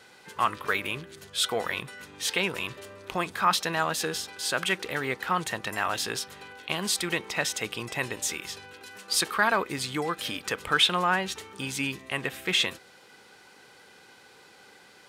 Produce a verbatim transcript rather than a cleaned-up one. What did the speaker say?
on grading, scoring, scaling, point cost analysis, subject area content analysis, and student test-taking tendencies. Socrato is your key to personalized, easy, and efficient